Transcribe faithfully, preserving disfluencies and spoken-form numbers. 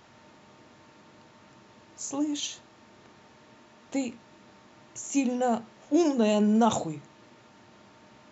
слышь ты сильно умная нахуй